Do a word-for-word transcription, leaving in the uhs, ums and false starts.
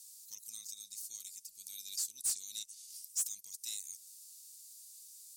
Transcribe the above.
qualcun altro da di fuori che ti può dare delle soluzioni, sta un po' a te.